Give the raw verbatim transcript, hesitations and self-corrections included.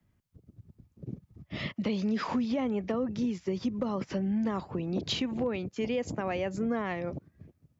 Да я нихуя не долги, заебался нахуй, ничего интересного я знаю.